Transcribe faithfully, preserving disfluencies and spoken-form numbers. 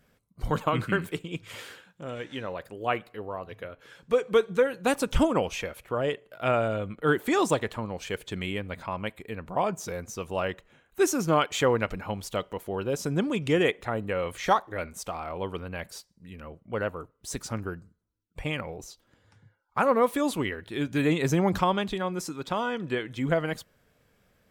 pornography, mm-hmm. uh, you know, like light erotica. But but there that's a tonal shift, right? Um, or it feels like a tonal shift to me in the comic in a broad sense of like, this is not showing up in Homestuck before this. And then we get it kind of shotgun style over the next, you know, whatever, six hundred panels. I don't know. It feels weird. Is, did any, is anyone commenting on this at the time? Do, do you have an explanation?